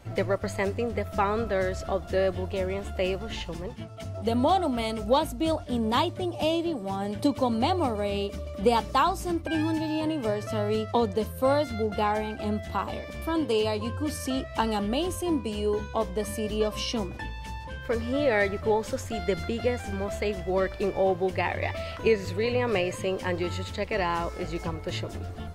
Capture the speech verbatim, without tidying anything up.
They're representing the founders of the Bulgarian state of Shumen. The monument was built in nineteen eighty-one to commemorate the one thousand three hundredth anniversary of the first Bulgarian Empire. From there, you could see an amazing view of the city of Shumen. From here, you could also see the biggest mosaic work in all Bulgaria. It is really amazing, and you should check it out as you come to Shumen.